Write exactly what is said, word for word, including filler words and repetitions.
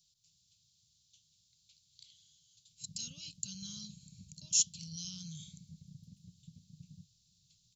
второй канал кошки лана.